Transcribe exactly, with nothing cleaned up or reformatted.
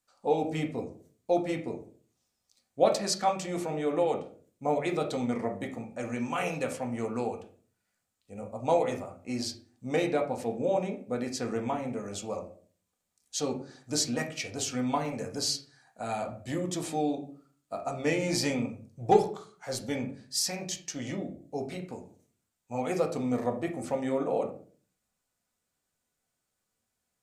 O people, O people, what has come to you from your Lord? Maw'idatun min rabbikum, a reminder from your Lord. You know, a maw'idah is made up of a warning, but it's a reminder as well. So this lecture, this reminder, this uh, beautiful, uh, amazing book has been sent to you, O people. Maw'idatun min rabbikum, from your Lord.